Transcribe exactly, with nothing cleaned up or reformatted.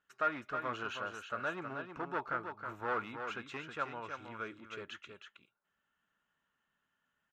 Stali towarzysze stanęli mu po bokach gwoli przecięcia możliwej ucieczki.